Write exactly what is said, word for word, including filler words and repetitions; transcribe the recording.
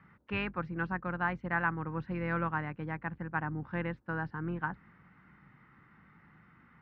que, por si no os acordáis, era la morbosa ideóloga de aquella cárcel para mujeres, todas amigas.